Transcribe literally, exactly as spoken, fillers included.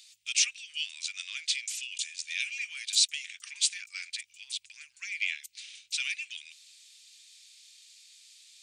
The trouble was, in the nineteen forties, the only way to speak across the Atlantic was by radio, so anyone